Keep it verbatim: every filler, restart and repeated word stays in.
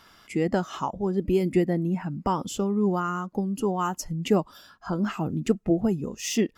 觉得好，或者是别人觉得你很棒，收入啊工作啊成就很好，你就不会有事。